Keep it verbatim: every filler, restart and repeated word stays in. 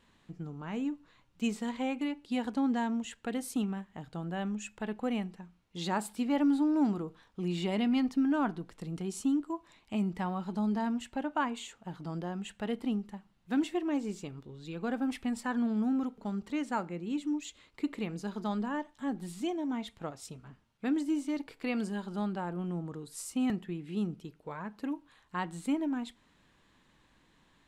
No meio, diz a regra que arredondamos para cima, arredondamos para quarenta. Já se tivermos um número ligeiramente menor do que trinta e cinco, então arredondamos para baixo, arredondamos para trinta. Vamos ver mais exemplos e agora vamos pensar num número com três algarismos que queremos arredondar à dezena mais próxima. Vamos dizer que queremos arredondar o número cento e vinte e quatro à dezena mais próxima.